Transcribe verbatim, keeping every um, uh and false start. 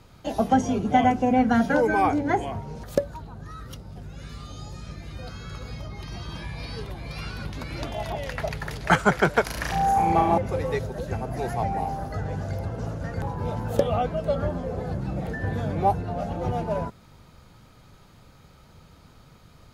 お越しいただければと存じます。サンマ祭りで今年初のサンマ。うまっ。